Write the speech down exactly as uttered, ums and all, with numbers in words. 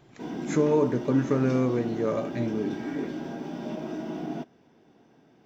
Throw the controller when you're angry.